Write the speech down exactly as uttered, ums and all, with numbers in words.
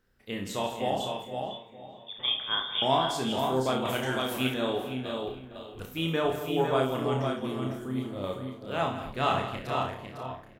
In softball, in softball, Bronx in the four by one hundred female, female, the female four by one hundred free. Uh, oh my God, I can't talk. I can't talk.